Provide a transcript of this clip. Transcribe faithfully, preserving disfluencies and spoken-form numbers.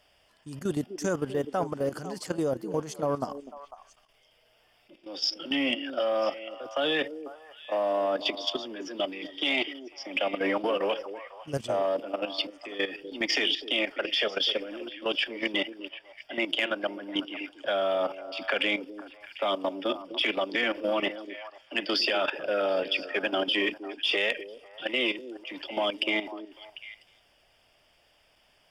이 교리 트래블에 담으래 근데 저기 어디 오리지널나 아니 어 사회 어 지금 수준에서 나는 게 생각하면 연구하러 자 나는 지금 이믹스에 같이 해보시면 로 충분히 아니 걔는 남는 일이 어 지금 남도 지금 남도 뭐네 아니 도시야 어 지금 배변하지 제 아니 지금 도망게